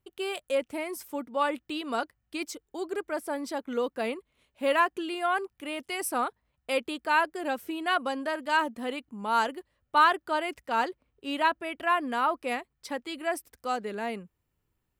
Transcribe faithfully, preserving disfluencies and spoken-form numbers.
के Athens football टीमक किछु उग्र प्रशंसकलोकनि हेराक्लिओन, क्रेतेसँ एटिकाक रफीना बन्दरगाह धरिक मार्ग पार करैत काल इरापेट्रा नावकेँ क्षतिग्रस्त कऽ देलनि।